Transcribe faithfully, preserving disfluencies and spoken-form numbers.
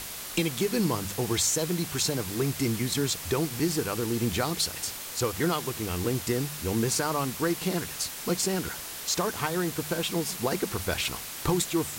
In a given month, over seventy percent of LinkedIn users don't visit other leading job sites. So if you're not looking on LinkedIn, you'll miss out on great candidates like Sandra. Start hiring professionals like a professional. Post your